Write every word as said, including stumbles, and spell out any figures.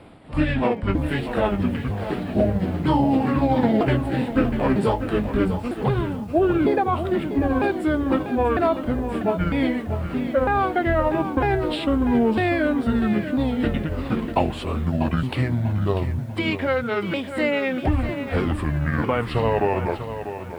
Prima Pfiff, ich kann nicht du, Lulu, ich bin ein Sockenprinz. Jeder macht nicht Blödsinn mit meiner Pimpfmagie. Ich ärgere gerne Menschen, nur sehen sie mich nie. Außer nur den Kindern, die können mich sehen. Helfen mir beim Schabernack.